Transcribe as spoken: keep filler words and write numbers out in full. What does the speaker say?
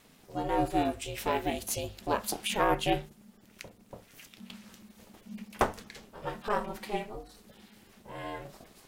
Lenovo G five eighty laptop charger, and my pile of cables. Um,